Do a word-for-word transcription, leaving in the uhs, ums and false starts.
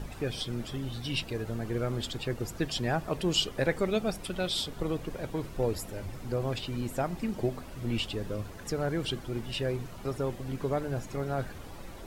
wiesz, czyli dziś, kiedy to nagrywamy z trzeciego stycznia. Otóż rekordowa sprzedaż produktów Apple w Polsce donosi sam Tim Cook w liście do akcjonariuszy, który dzisiaj został opublikowany na stronach